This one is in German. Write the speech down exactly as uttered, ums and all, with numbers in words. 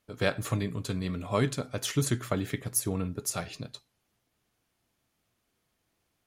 werden von den Unternehmen heute als Schlüsselqualifikationen bezeichnet.